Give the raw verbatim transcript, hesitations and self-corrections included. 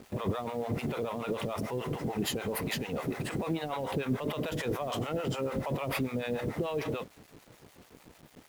programu integralnego transportu publicznego w Kiszyniowie. Przypominam o tym, bo to też jest ważne, że potrafimy dojść do